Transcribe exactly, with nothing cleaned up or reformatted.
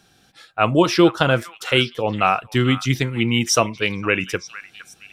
Um, what's your kind of take on that? Do we do you think we need something really to